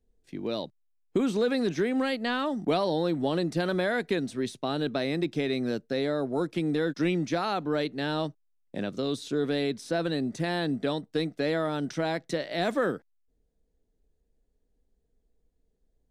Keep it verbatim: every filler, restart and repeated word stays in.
if you will. Who's living the dream right now? Well, only one in ten Americans responded by indicating that they are working their dream job right now. And of those surveyed, seven in ten don't think they are on track to ever